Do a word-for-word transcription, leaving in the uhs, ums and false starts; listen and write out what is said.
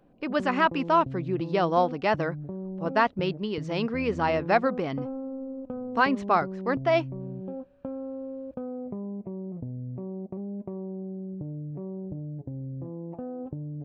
It was a happy thought for you to yell all together, for that made me as angry as I have ever been. Fine sparks, weren't they?